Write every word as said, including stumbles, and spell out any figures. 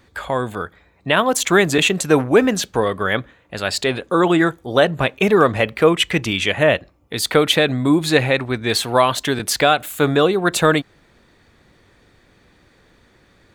Carver. Now let's transition to the women's program, as I stated earlier, led by interim head coach Khadijah Head. As Coach Head moves ahead with this roster that's got familiar returning